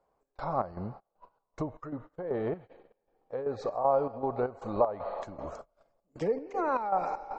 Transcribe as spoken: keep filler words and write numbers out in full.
time to prepare as I would have liked to.